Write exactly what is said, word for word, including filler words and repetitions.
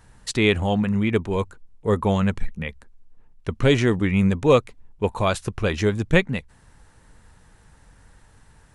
stay at home and read a book, or go on a picnic. The pleasure of reading the book will cost the pleasure of the picnic.